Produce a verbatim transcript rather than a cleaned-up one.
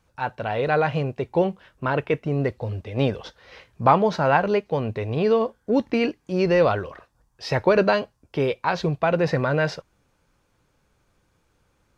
atraer a la gente con marketing de contenidos. Vamos a darle contenido útil y de valor. ¿Se acuerdan que hace un par de semanas